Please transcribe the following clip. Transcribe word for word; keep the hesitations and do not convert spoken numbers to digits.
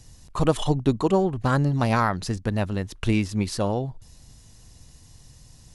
Could have hugged the good old man in my arms, his benevolence pleased me so.